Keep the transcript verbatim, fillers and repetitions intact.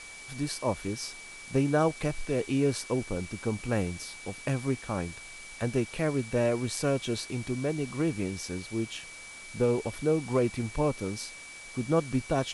of this office, they now kept their ears open to complaints of every kind, and they carried their researches into many grievances which, though of no great importance, could not be touched